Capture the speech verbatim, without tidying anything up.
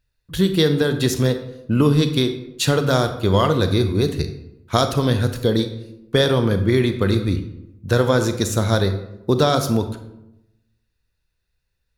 کوٹری کے اندر، جس میں لوہے کے چھڑدار کواڑ لگے ہوئے تھے، ہاتھوں میں ہتھ کڑی، پیروں میں بیڑی پڑی ہوئی، دروازے کے سہارے اداس مکھ